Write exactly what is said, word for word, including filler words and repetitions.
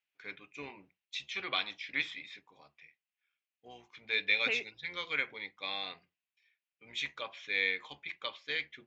그래도 좀 지출을 많이 줄일 수 있을 것 같아. 어, 근데 내가 제, 지금 생각을 해보니까 음식값에 커피값에